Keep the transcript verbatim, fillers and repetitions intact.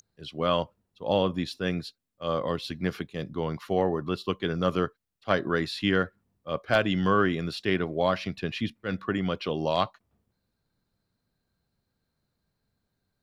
as well. So all of these things uh, are significant going forward. Let's look at another tight race here. Uh, Patty Murray in the state of Washington. She's been pretty much a lock.